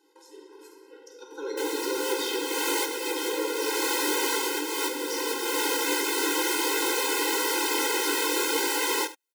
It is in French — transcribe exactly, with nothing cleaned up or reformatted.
Après la grande interrogation,